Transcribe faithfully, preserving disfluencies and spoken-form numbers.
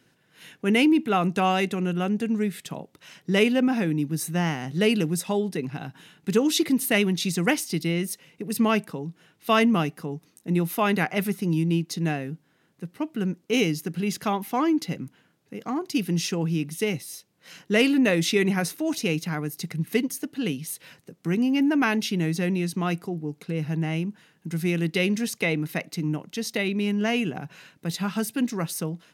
When Amy Bland died on a London rooftop, Layla Mahoney was there. Layla was holding her. But all she can say when she's arrested is, "It was Michael. Find Michael, and you'll find out everything you need to know." The problem is the police can't find him. They aren't even sure he exists. Layla knows she only has forty-eight hours to convince the police that bringing in the man she knows only as Michael will clear her name and reveal a dangerous game affecting not just Amy and Layla, but her husband Russell,